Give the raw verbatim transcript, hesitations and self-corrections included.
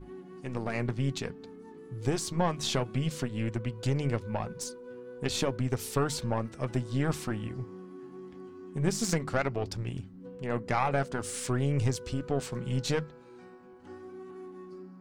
in the land of Egypt. This month shall be for you the beginning of months. It shall be the first month of the year for you. And this is incredible to me. You know, God, after freeing his people from Egypt,